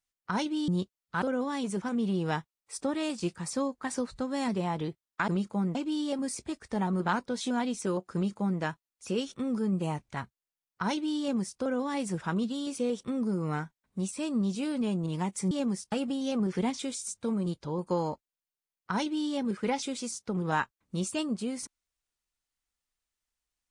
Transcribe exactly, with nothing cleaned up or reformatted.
アイビーツー アドロワイズファミリーは、ストレージ仮想化ソフトウェアである、組み込んだ アイビーエム スペクトラムバートシュアリスを組み込んだ製品群であった。アイビーエム ストロワイズファミリー製品群は、にせんにじゅうねんにがつに アイビーエム フラッシュシステムに統合。アイビーエム フラッシュシステムはにせんじゅうさん